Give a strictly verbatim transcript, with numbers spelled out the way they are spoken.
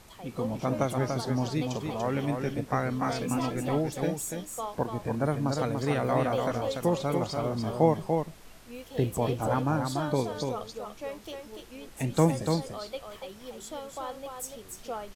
Y como tantas veces hemos dicho, probablemente te paguen más en uno que te guste, porque tendrás más alegría a la hora de hacer las cosas, las harás mejor, te importará más todo. Entonces,